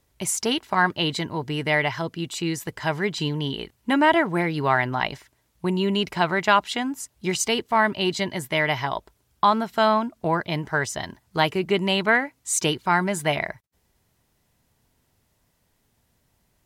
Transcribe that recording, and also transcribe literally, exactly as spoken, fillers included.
A State Farm agent will be there to help you choose the coverage you need, no matter where you are in life. When you need coverage options, your State Farm agent is there to help, on the phone or in person. Like a good neighbor, State Farm is there.